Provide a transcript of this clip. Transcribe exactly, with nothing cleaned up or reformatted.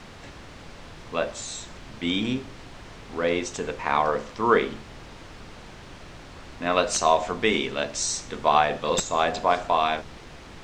Let's b raised to the power of three. Now let's solve for b. Let's divide both sides by five.